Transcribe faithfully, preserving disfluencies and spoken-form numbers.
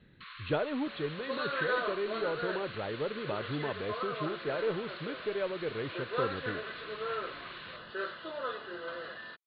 જ્યારે હું ચેન્નઈમાં શેર કરેલી ઓટોમાં ડ્રાઈવરની બાજુમાં બેસું છું ત્યારે હું સ્મિત કર્યા વગર રહી શકતો નથી.